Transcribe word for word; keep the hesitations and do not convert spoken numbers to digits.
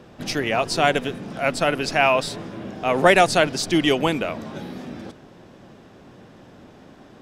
Tree outside of it, outside of his house, uh, right outside of the studio window.